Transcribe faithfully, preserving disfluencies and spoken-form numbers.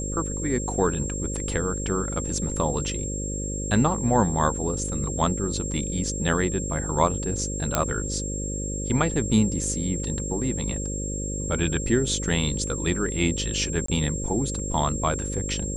perfectly accordant with the character of his mythology, and not more marvelous than the wonders of the East narrated by Herodotus and others. He might have been deceived into believing it, but it appears strange that later ages should have been imposed upon by the fiction.